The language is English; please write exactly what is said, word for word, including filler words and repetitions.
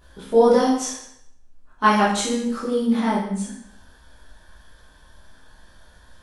For that, I have two clean hands.